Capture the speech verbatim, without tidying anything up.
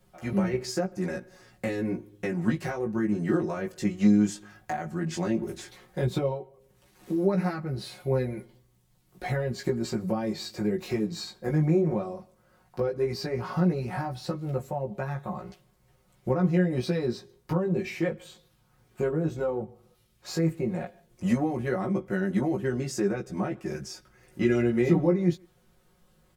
you by accepting it and and recalibrating your life to use average language. And so what happens when parents give this advice to their kids and they mean well, but they say, honey, have something to fall back on? What I'm hearing you say is burn the ships. There is no safety net. You won't hear, I'm a parent, you won't hear me say that to my kids. You know what I mean? So what do you